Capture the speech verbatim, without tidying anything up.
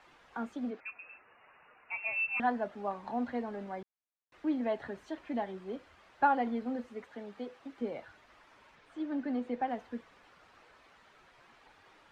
ainsi que des minéral va pouvoir rentrer dans le noyau où il va être circularisé par la liaison de ses extrémités I T R. Si vous ne connaissez pas la structure